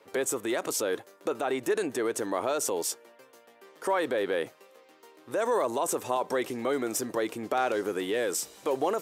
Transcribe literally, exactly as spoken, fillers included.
bit of the episode, but that he didn't do it in rehearsals. Crybaby. There were a lot of heartbreaking moments in Breaking Bad over the years, but one of